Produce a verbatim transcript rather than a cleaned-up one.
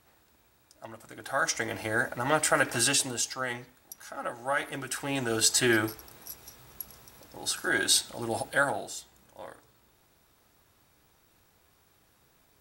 I'm going to put the guitar string in here, and I'm going to try to position the string kind of right in between those two little screws, little air holes. Or